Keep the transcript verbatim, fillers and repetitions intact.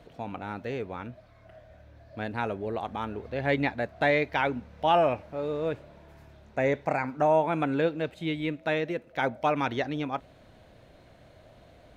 thom mà đa thế bán mình tha là vô lọt ban lụa thế hay nhẹ để tê cao pol ơi tê pram đo cái mình lướt nếp chia diêm tê tiết cao pol mà dạng như nhầm